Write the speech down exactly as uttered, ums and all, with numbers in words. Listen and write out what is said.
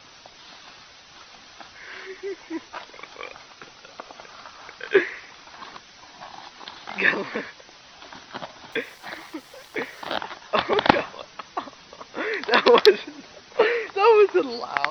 Go. Oh no. That was that wasn't loud.